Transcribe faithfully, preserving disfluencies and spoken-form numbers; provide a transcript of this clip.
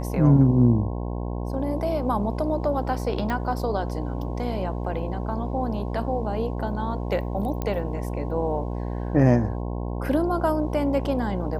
ですよ。うん、それでまあもともと私田舎育ちなのでやっぱり田舎の方に行った方がいいかなって思ってるんですけど、ええ、車が運転できないので